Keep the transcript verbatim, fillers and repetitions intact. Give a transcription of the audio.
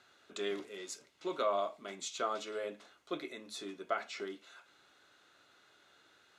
do is plug our mains charger in, plug it into the battery.